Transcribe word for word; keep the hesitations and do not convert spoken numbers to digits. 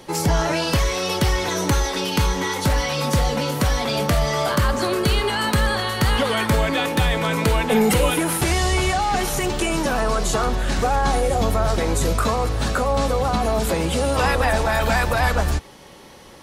Sorry, I ain't got no money, I'm not trying to be funny, but I don't need no money. You're worth more than diamond, more than gold. And if you feel you're sinking, I will jump right over into cold, cold water for you. Where, where, where, where, where, where?